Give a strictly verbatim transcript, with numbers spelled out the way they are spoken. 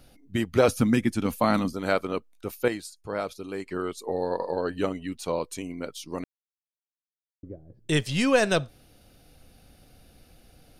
be blessed to make it to the finals than having to, to face perhaps the Lakers or, or a young Utah team that's running. If you end up